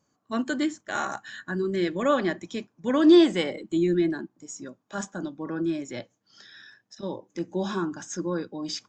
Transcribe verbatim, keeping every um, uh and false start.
本当ですか？あのね、ボローニャって結構、ボロネーゼで有名なんですよ。パスタのボロネーゼ。そう。で、ご飯がすごい美味しく